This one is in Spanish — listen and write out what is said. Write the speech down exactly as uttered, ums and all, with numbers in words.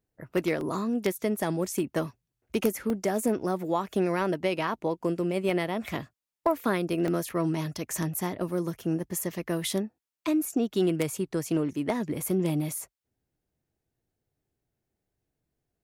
with your long-distance amorcito. Because who doesn't love walking around the Big Apple con tu media naranja? Or finding the most romantic sunset overlooking the Pacific Ocean? And sneaking in besitos inolvidables in Venice.